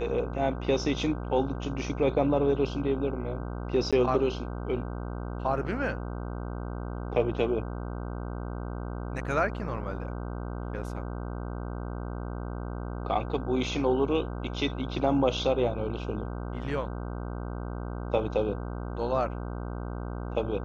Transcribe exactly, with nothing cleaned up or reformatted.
yani piyasa için oldukça düşük rakamlar veriyorsun diyebilirim ya. Piyasayı Har- öldürüyorsun. Öl- Harbi mi? Tabii tabii. Ne kadar ki normalde piyasa? Kanka bu işin oluru iki, ikiden başlar yani öyle söyleyeyim. Milyon. Tabii tabii. Dolar. Tabii.